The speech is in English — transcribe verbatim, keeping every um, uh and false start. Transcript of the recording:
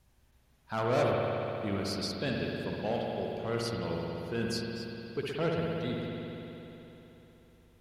However, he was suspended for multiple personal offenses, which hurt him deeply.